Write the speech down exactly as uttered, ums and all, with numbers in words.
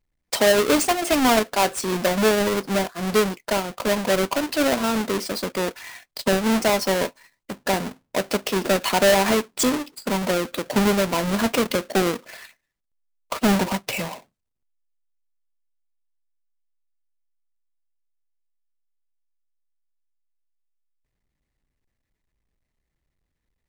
저의 일상생활까지 넘으면 안 되니까 그런 거를 컨트롤하는 데 있어서도 저 혼자서 약간 어떻게 이걸 다뤄야 할지 그런 걸 또 고민을 많이 하게 되고 그런 것 같아요.